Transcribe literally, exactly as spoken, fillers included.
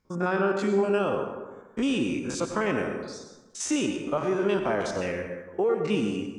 nine oh two one oh, B. The Sopranos, C. Buffy the Vampire Slayer, or D.